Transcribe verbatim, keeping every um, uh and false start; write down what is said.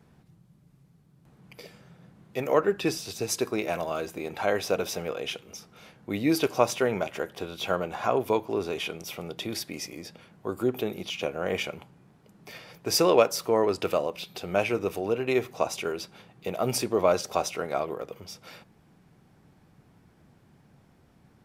In order to statistically analyze the entire set of simulations, we used a clustering metric to determine how vocalizations from the two species were grouped in each generation. The Silhouette score was developed to measure the validity of clusters in unsupervised clustering algorithms.